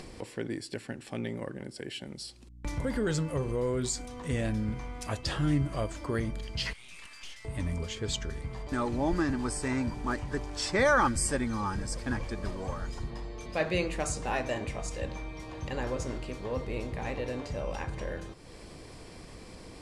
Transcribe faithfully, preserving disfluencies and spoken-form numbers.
for these different funding organizations. Quakerism arose in a time of great change in English history. Now, a woman was saying, My, the chair I'm sitting on is connected to war. By being trusted, I then trusted, and I wasn't capable of being guided until after.